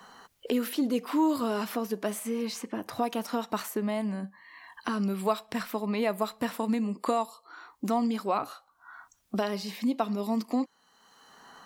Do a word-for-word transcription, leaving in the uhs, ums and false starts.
Et au fil des cours, à force de passer, je sais pas, trois à quatre heures par semaine à me voir performer, à voir performer mon corps dans le miroir, bah j'ai fini par me rendre compte